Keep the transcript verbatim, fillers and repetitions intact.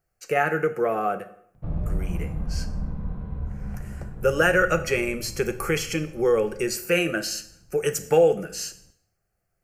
Scattered abroad, greetings. The letter of James to the Christian world is famous for its boldness.